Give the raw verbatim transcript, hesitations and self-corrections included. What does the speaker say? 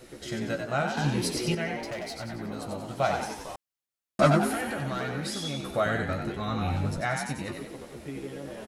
that allows you to use T ninety-Text on your Windows mobile device. A friend of mine recently inquired about the Omnium and was asking if